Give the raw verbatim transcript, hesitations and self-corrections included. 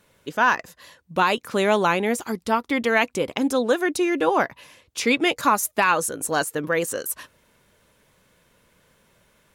Five, Byte clear aligners are doctor-directed and delivered to your door. Treatment costs thousands less than braces.